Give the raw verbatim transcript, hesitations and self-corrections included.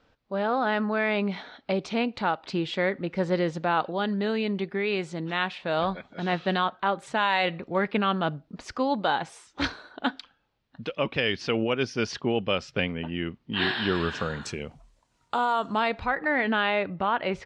Well, I'm wearing a tank top t-shirt because it is about one million degrees in Nashville, and I've been out outside working on my school bus. Okay, so what is this school bus thing that you, you, you're referring to? Uh, my partner and I bought a